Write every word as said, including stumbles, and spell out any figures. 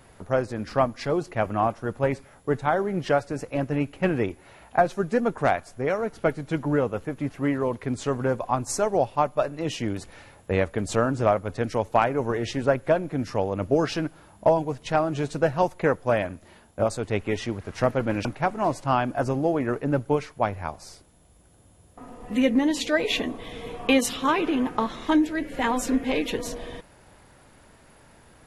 President Trump chose Kavanaugh to replace retiring Justice Anthony Kennedy. As for Democrats, they are expected to grill the fifty-three-year-old conservative on several hot-button issues. They have concerns about a potential fight over issues like gun control and abortion, along with challenges to the health care plan. They also take issue with the Trump administration, Kavanaugh's time as a lawyer in the Bush White House. The administration is hiding one hundred thousand pages